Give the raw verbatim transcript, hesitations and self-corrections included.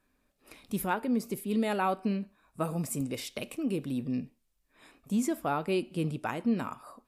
Die Frage müsste vielmehr lauten, warum sind wir stecken geblieben? Dieser Frage gehen die beiden nach